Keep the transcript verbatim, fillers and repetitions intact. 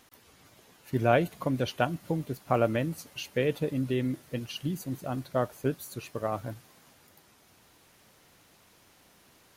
Vielleicht kommt der Standpunkt des Parlaments später in dem Entschließungsantrag selbst zur Sprache.